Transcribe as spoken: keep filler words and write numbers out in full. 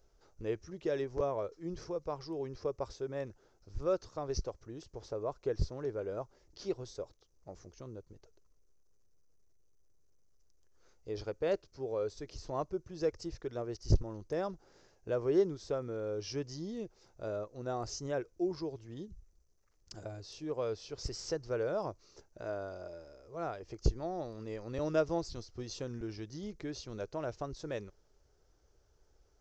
Vous n'avez plus qu'à aller voir une fois par jour, une fois par semaine votre Investor Plus pour savoir quelles sont les valeurs qui ressortent en fonction de notre méthode. Et je répète, pour ceux qui sont un peu plus actifs que de l'investissement long terme, là vous voyez, nous sommes jeudi, euh, on a un signal aujourd'hui euh, sur, sur ces sept valeurs. Euh, voilà, effectivement, on est, on est en avance si on se positionne le jeudi que si on attend la fin de semaine.